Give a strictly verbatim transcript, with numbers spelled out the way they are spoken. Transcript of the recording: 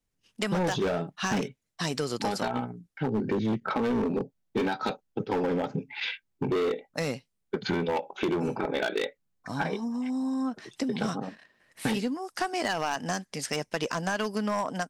で、また、はい、はい、どうぞどうぞ。まだ多分デジカメも持ってなかったと思いますね。で、ええ、普通のフィルムカメラで。はい。ああ、でもまあ、フィルムカメラは、なんていうんですか、やっぱりアナログのな